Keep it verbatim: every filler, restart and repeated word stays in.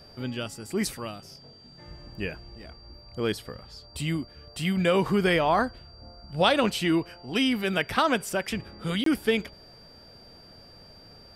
of Injustice, at least for us. Yeah. Yeah. At least for us. Do you do you know who they are? Why don't you leave in the comments section who you think